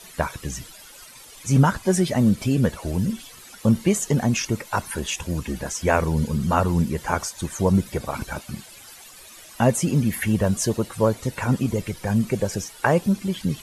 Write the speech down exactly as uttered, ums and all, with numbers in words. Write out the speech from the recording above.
dachte sie. Sie machte sich einen Tee mit Honig und biss in ein Stück Apfelstrudel, das Jarun und Marun ihr tags zuvor mitgebracht hatten. Als sie in die Federn zurück wollte, kam ihr der Gedanke, dass es eigentlich nicht